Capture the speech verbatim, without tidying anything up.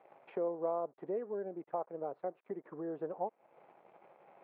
Show, Rob. Today we're going to be talking about cybersecurity careers and all